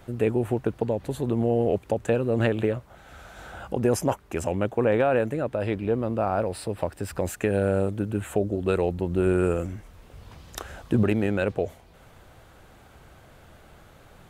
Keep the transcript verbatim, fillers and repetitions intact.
Det går fort ut på dato, så du må oppdatere den hele tiden. Og det å snakke sammen med kollegaer er en ting, at det er hyggelig, men det er også faktisk ganske, du, du får gode råd, og du, du blir mye mer på.